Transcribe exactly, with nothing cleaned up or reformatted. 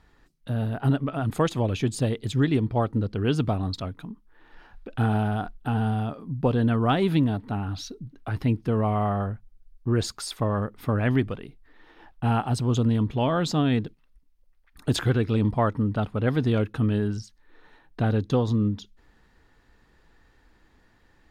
Uh, and, and first of all, I should say it's really important that there is a balanced outcome. Uh, uh, but in arriving at that, I think there are risks for, for everybody. Uh, I suppose on the employer side, it's critically important that whatever the outcome is, that it doesn't